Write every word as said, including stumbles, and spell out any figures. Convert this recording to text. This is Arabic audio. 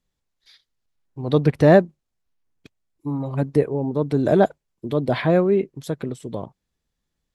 مضاد اكتئاب، مهدئ ومضاد للقلق، مضاد حيوي، مسكن للصداع.